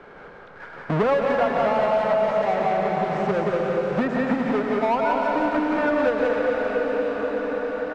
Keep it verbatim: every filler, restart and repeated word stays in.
Well did I die, he said, this is the honesty with their lips.